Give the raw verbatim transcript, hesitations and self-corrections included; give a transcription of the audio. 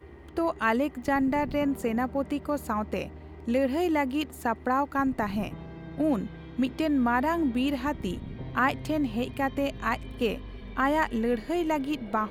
ᱛᱚ ᱟᱞᱮᱠᱡᱟᱱᱰᱟᱨ ᱨᱮᱱ ᱥᱮᱱᱟᱯᱚᱛᱤ ᱠᱚ ᱥᱟᱣᱛᱮ ᱞᱟᱹᱲᱦᱟᱹᱭ ᱞᱟᱹᱜᱤᱫ ᱥᱟᱯᱲᱟᱣ ᱠᱟᱱ ᱛᱟᱦᱮᱸ ᱩᱱ ᱢᱤᱫᱴᱮᱱ ᱢᱟᱨᱟᱝ ᱵᱤᱨ ᱦᱟᱹᱛᱤ ᱟᱡ ᱴᱷᱮᱱ ᱦᱮᱡ ᱠᱟᱛᱮ ᱟᱡ ᱜᱮ ᱟᱭᱟᱜ ᱞᱟᱹᱲᱦᱟᱹᱭ ᱞᱟᱹᱜᱤᱫ ᱵᱟᱦᱚ